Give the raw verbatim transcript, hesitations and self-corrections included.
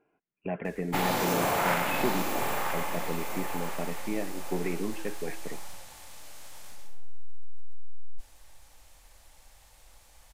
La pretendida conversión súbita al catolicismo parecía encubrir un secuestro.